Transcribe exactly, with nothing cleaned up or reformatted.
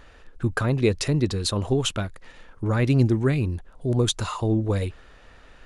who kindly attended us on horseback, riding in the rain almost the whole way.